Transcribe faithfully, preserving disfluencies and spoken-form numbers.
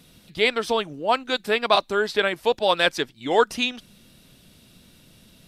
game, there's only one good thing about Thursday Night Football, and that's if your team